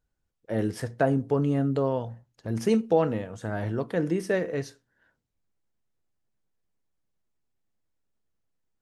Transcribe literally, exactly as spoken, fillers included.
Él se está imponiendo, él se impone, o sea, es lo que él dice, es